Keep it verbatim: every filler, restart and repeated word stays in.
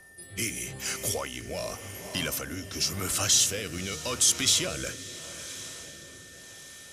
Et, croyez-moi, il a fallu que je me fasse faire une hotte spéciale.